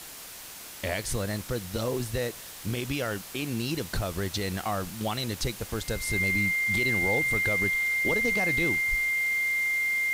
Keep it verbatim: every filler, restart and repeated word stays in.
Excellent. And for those that maybe are in need of coverage and are wanting to take the first steps to maybe get enrolled for coverage, what do they got to do?